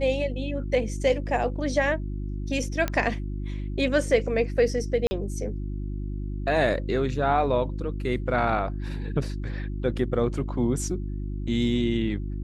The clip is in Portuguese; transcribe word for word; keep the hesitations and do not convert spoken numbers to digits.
terminei ali o terceiro cálculo, já quis trocar. E você, como é que foi sua experiência? É, eu já logo troquei para troquei para outro curso e